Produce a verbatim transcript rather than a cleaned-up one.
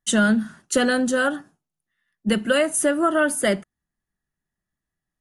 Challenger deployed several satellites